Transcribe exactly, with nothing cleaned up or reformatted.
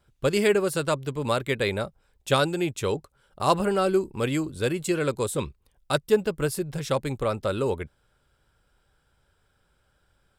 పదిహేడవ శతాబ్దపు మార్కెట్ అయిన చాందినీ చౌక్ ఆభరణాలు మరియు జరీ చీరల కోసం అత్యంత ప్రసిద్ధ షాపింగ్ ప్రాంతాల్లో ఒకటి.